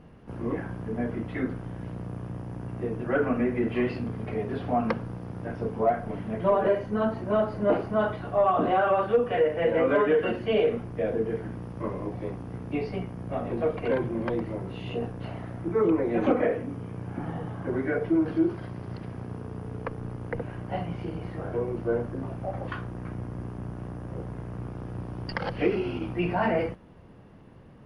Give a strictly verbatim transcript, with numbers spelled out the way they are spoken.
Yeah, there might be two. The, the red one may be adjacent. Okay, this one, that's a black one. Next no, that's not, not, not, not. Oh, yeah, I was looking at it. They no, they're different. The same. Yeah, they're different. Oh, okay. You see? No, it's okay. It doesn't make sense. Shit. It doesn't make sense. It's okay. Have we got two and two? Let me see this one. One's backwards. Hey, we got it.